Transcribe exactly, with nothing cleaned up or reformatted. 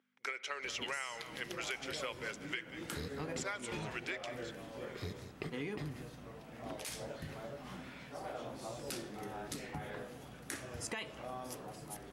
Gonna turn this around and present yourself as the victim. Okay. It's absolutely ridiculous. There you go. Skype.